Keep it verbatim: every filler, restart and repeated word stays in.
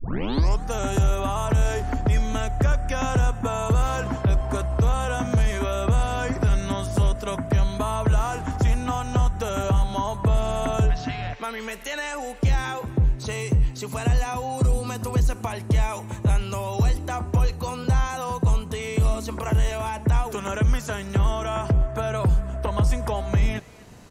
No te llevaré, dime qué quieres beber. Es que tú eres mi bebé y de nosotros quién va a hablar si no nos dejamos ver. Mami, me tienes juqueado, sí. Si fuera la Uru me tuviese parqueado, dando vueltas por el condado, contigo siempre arrebatado. Tú no eres mi señora, pero toma cinco mil.